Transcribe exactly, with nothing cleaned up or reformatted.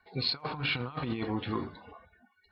The cell phone should not be able to